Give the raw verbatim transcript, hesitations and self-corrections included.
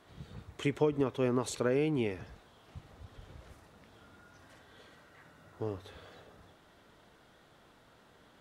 приподнятое настроение. Вот.